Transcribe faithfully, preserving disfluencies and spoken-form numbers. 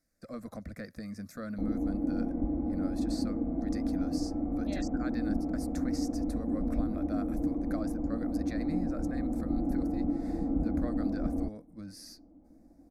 to overcomplicate things and throw in a movement that, you know, is just so ridiculous. But yeah. just adding a, a twist to a rope climb like that, I thought the guys that programmed, was it Jamie? Is that his name from Filthy? That programmed it, I thought was